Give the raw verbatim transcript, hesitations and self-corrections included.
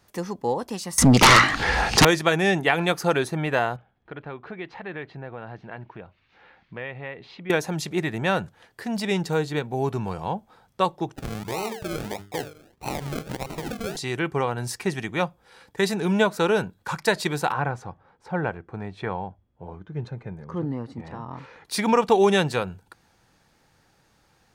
후보 되셨습니다. 저희 집안은 양력 설을 셉니다. 그렇다고 크게 차례를 지내거나 하진 않고요. 매해 십이월 삼십일일이면 큰 집인 저희 집에 모두 모여 떡국 정도 먹고 밥을 보러 가는 스케줄이고요. 대신 음력설은 각자 집에서 알아서 설날을 보내죠. 어, 이것도 괜찮겠네요. 그렇네요, 진짜. 예. 지금으로부터 오 년 전